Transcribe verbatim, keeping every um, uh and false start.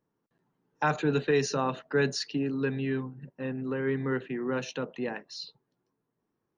After the face-off, Gretzky, Lemieux and Larry Murphy rushed up the ice.